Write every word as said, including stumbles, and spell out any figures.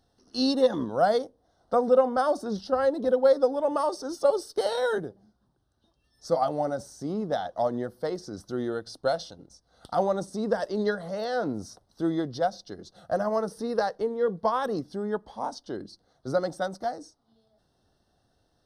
eat him, right? The little mouse is trying to get away. The little mouse is so scared. So I want to see that on your faces through your expressions. I want to see that in your hands through your gestures. And I want to see that in your body through your postures. Does that make sense, guys?